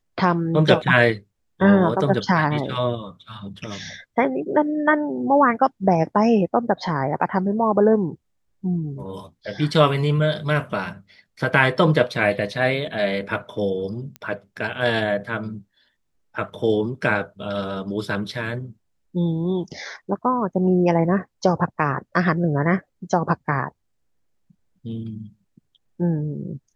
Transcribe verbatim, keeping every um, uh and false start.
ทต้มำเกี่ยวกับจับชายอ๋ออ่าต้มจับชาต้มจับชายนี่ชอบชอบชอบแต่นี่นั่นนั่นเมื่อวานก็แบกไปต้มจับฉ่ายอะปะทำให้หม้อเบ้อเริ่มอืมอ๋อแต่พี่ชอบอันนี้มากมากกว่าสไตล์ต้มจับฉ่ายแต่ใช้ไอ้ผักโขมผัดกะเอ่อทำผักโขมกับเอ่อหมูสามชั้นอืมแล้วก็จะมีอะไรนะจอผักกาดอาหารเหนือนะจอผักกาดอืมอืม